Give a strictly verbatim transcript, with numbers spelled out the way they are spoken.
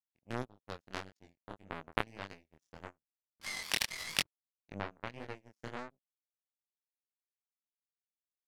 New personality Imam Ali alayhi salam. Imam Ali alayhi salam